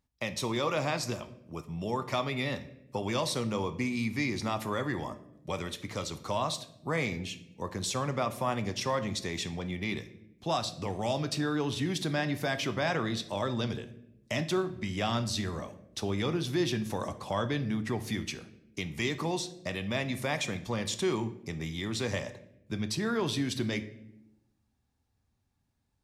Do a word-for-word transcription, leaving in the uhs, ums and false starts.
And Toyota has them, with more coming in. But we also know a B E V is not for everyone, whether it's because of cost, range, or concern about finding a charging station when you need it. Plus, the raw materials used to manufacture batteries are limited. Enter Beyond Zero, Toyota's vision for a carbon-neutral future. In vehicles and in manufacturing plants too, in the years ahead. The materials used to make